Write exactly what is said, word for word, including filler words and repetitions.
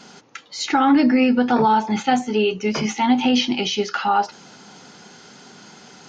Strong agreed with the law's necessity due to sanitation issues caused